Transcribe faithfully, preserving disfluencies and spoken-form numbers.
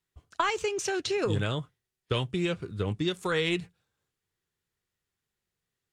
I think so too. You know, don't be don't be afraid.